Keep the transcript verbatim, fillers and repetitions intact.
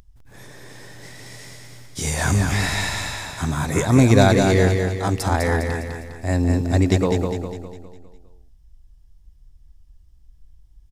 Yeah, I'm, I'm out of here. I'm gonna get out of here. I'm tired, and I need to go.